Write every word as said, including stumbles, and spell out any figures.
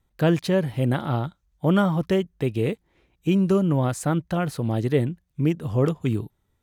culture ᱦᱮᱱᱟᱜᱼᱟ ᱚᱱᱟ ᱦᱚᱛᱮᱡ ᱛᱮᱜᱮ ᱤᱧ ᱫᱚ ᱱᱚᱣᱟ ᱥᱟᱱᱛᱟᱲ ᱥᱚᱢᱟᱡᱽ ᱨᱮᱱ ᱢᱤᱫ ᱦᱚᱲ ᱦᱩᱭᱩᱜ